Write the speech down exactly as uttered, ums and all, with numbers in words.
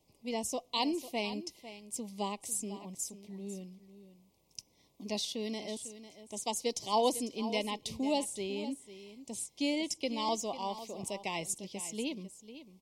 wie das so anfängt zu wachsen und zu blühen. Und das Schöne ist, das, was wir draußen in der Natur sehen, das gilt genauso auch für unser geistliches Leben.